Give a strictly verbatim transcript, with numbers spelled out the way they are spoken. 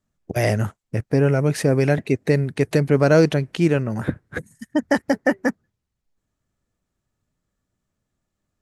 Bueno, espero la próxima pelar que estén, que estén preparados y tranquilos nomás.